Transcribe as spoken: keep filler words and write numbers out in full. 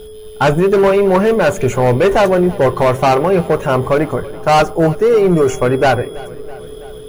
از دید ما این مهم است که شما بتوانید با کارفرمای خود همکاری کنید تا از عهده این دشواری برآیید.